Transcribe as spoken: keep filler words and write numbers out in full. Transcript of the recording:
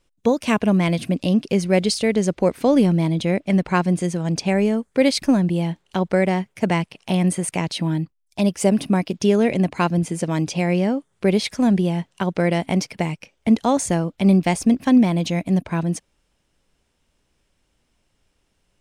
Bull Capital Management Incorporated is registered as a portfolio manager in the provinces of Ontario, British Columbia, Alberta, Quebec, and Saskatchewan, an exempt market dealer in the provinces of Ontario, British Columbia, Alberta, and Quebec, and also an investment fund manager in the province